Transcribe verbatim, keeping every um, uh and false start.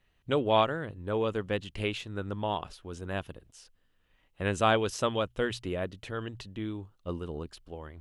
No water and no other vegetation than the moss was in evidence, and as I was somewhat thirsty, I determined to do a little exploring.